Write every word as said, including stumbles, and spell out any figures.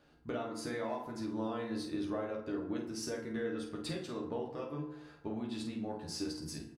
But I would say offensive line is, is right up there with the secondary. There's potential of both of them, but we just need more consistency.